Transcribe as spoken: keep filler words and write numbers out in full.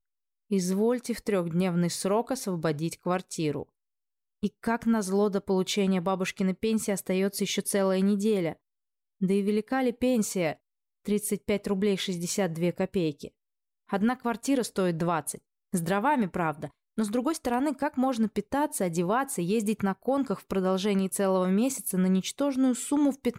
Извольте в трехдневный срок освободить квартиру. И как назло до получения бабушкиной пенсии остается еще целая неделя. Да и велика ли пенсия? тридцать пять рублей шестьдесят две копейки. Одна квартира стоит двадцать. С дровами, правда. Но с другой стороны, как можно питаться, одеваться, ездить на конках в продолжении целого месяца на ничтожную сумму в пятнадцать